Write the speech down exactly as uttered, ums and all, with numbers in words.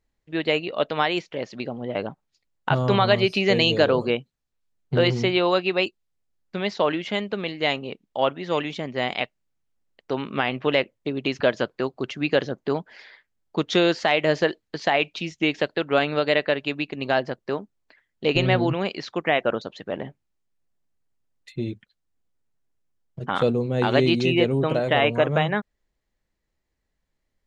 भी हो जाएगी और तुम्हारी स्ट्रेस भी कम हो जाएगा। अब हाँ तुम अगर हाँ, ये चीजें सही नहीं कह रहे हो। करोगे तो हम्म इससे हम्म। ये होगा कि भाई तुम्हें सॉल्यूशन तो मिल जाएंगे, और भी सॉल्यूशंस हैं। एक- तुम माइंडफुल एक्टिविटीज कर सकते हो, कुछ भी कर सकते हो, कुछ साइड हसल साइड चीज देख सकते हो, ड्राइंग वगैरह करके भी निकाल सकते हो। लेकिन मैं हम्म, बोलूंगा इसको ट्राई करो सबसे पहले। ठीक। हाँ, चलो मैं ये अगर ये ये चीजें जरूर तुम ट्राई ट्राई करूंगा कर मैं। पाए ना,